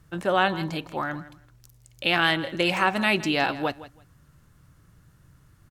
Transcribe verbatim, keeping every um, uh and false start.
fill out an intake form, and they have an idea of what